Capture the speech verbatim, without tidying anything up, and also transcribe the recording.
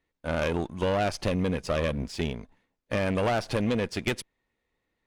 Uh, the last ten minutes I hadn't seen. And the last ten minutes, it gets